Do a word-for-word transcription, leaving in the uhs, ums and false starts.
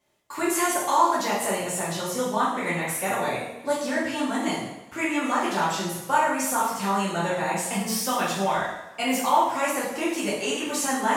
Quince has all the jet-setting essentials you'll want for your next getaway, like European linen, premium luggage options, buttery soft Italian leather bags, and so much more. And is all priced at fifty to eighty percent less